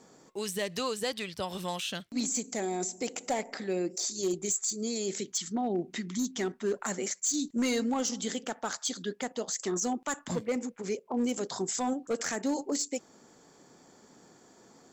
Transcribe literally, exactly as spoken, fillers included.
Aux ados, aux adultes en revanche. Oui, c'est un spectacle qui est destiné effectivement au public un peu averti. Mais moi, je dirais qu'à partir de quatorze quinze ans, pas de problème, vous pouvez emmener votre enfant, votre ado au spectacle.